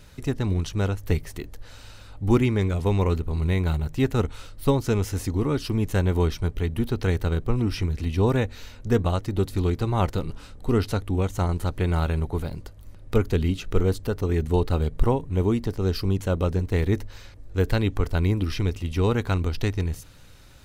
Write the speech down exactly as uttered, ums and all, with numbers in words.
të mundshme rreth tekstit. Burime nga V M R O D P M N nga ana tjetër thonë se nëse sigurohet shumica e nevojshme prej dy të tretave për ndryshimet ligjore, debati do të fillojë të martën, kur është caktuar seanca plenare në Kuvend. Për këtë ligj, përveç tetëdhjetë votave pro, nevojitet edhe shumica e Badenterit dhe tani për tani ndryshimet ligjore kanë mbështetjen e